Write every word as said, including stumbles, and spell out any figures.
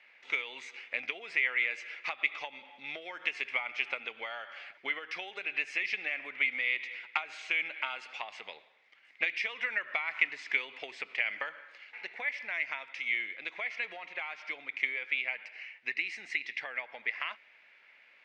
Schools in those areas have become more disadvantaged than they were. We were told that a decision then would be made as soon as possible. Now, children are back into school post-September. The question I have to you, and the question I wanted to ask Joe McHugh if he had the decency to turn up on behalf